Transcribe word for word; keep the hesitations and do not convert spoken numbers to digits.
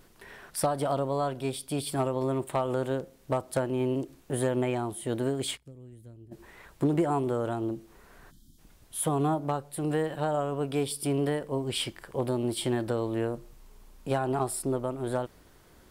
Sadece arabalar geçtiği için arabaların farları battaniyenin üzerine yansıyordu ve ışıklar o yüzdendi. Bunu bir anda öğrendim. Sonra baktım ve her araba geçtiğinde o ışık odanın içine dağılıyor. Yani aslında ben özel